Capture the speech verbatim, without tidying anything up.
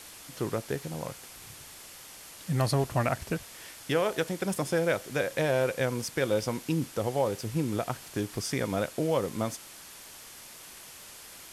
tror du att det kan ha varit? Är det någon som fortfarande är aktiv? Ja, jag tänkte nästan säga det. Det är en spelare som inte har varit så himla aktiv på senare år, men